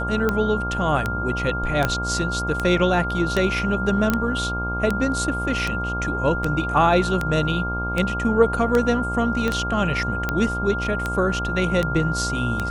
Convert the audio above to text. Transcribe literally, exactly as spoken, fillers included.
interval of time which had passed since the fatal accusation of the members had been sufficient to open the eyes of many and to recover them from the astonishment with which at first they had been seized.